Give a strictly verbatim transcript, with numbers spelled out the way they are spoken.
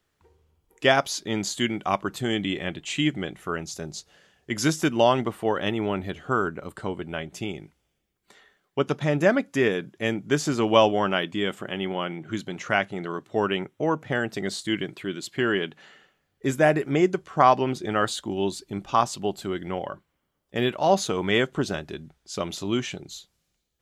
Gaps in student opportunity and achievement, for instance, existed long before anyone had heard of COVID nineteen. What the pandemic did, and this is a well-worn idea for anyone who's been tracking the reporting or parenting a student through this period, is that it made the problems in our schools impossible to ignore, and it also may have presented some solutions.